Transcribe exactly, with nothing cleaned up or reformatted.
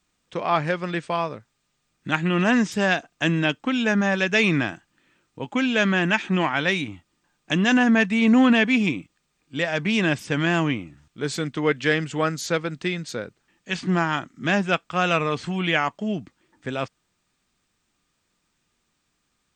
to our Heavenly Father. نحن ننسى أن كل ما لدينا وكل ما نحن عليه أننا مدينون به لأبينا السماوي. Listen to what James one seventeen said. اسمع ماذا قال الرسول يعقوب في الأصحاح